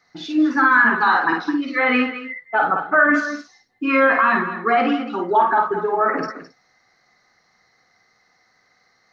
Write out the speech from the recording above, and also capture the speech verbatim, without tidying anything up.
shoes on, I've got my keys ready, got my purse here, I'm ready to walk out the door.